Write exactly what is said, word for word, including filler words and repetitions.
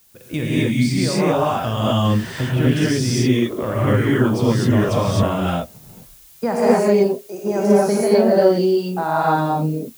You know, you, you see a lot. Um, I'm curious to see or hear what your thoughts on that. Yes, I mean, you know, sustainability, um,